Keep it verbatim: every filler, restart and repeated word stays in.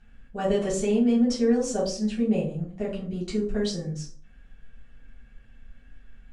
Whether the same immaterial substance remaining, there can be two persons.